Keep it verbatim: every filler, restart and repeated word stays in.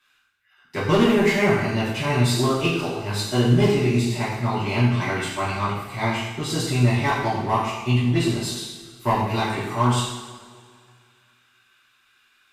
The billionaire chairman of China's Li Keqiang has admitted his technology empire is running out of cash to sustain the headlong rush into businesses, from electric cars